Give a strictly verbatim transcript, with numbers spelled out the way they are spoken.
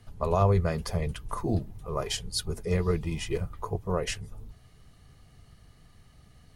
Malawi maintained "cool" relations with Air Rhodesia Corporation.